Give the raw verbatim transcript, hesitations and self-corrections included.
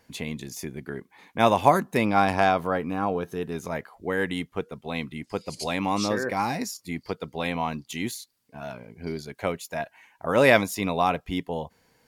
changes to the group. Now, the hard thing I have right now with it is like, where do you put the blame? Do you put the blame on those sure. guys? Do you put the blame on Juice, uh, who's a coach that I really haven't seen a lot of people